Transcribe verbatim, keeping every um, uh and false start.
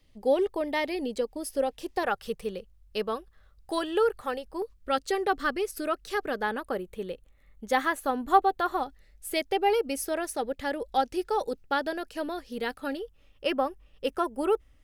ଗୋଲକୋଣ୍ଡାରେ ନିଜକୁ ସୁରକ୍ଷିତ ରଖିଥିଲେ ଏବଂ କୋଲ୍ଲୁର ଖଣିକୁ ପ୍ରଚଣ୍ଡ ଭାବେ ସୁରକ୍ଷା ପ୍ରଦାନ କରିଥିଲେ, ଯାହା ସମ୍ଭବତଃ ସେତେବେଳେ ବିଶ୍ୱର ସବୁଠାରୁ ଅଧିକ ଉତ୍ପାଦନକ୍ଷମ ହୀରା ଖଣି ଏବଂ ଏକ ଗୁରୁ